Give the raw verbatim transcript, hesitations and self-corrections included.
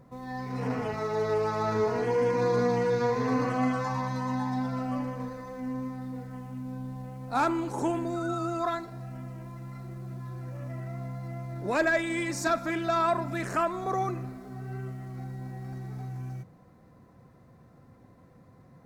أم خمورا وليس في الأرض خمر